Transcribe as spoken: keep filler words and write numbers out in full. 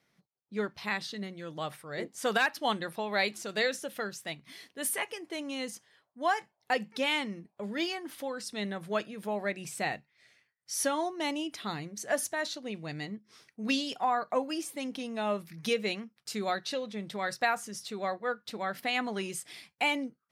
your passion and your love for it. So that's wonderful, right? So there's the first thing. The second thing is what, again, reinforcement of what you've already said. So many times, especially women, we are always thinking of giving to our children, to our spouses, to our work, to our families. And